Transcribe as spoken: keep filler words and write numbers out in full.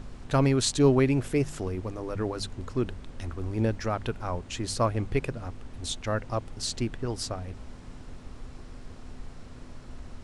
Tommy was still waiting faithfully when the letter was concluded, and when Lena dropped it out, she saw him pick it up and start up the steep hillside.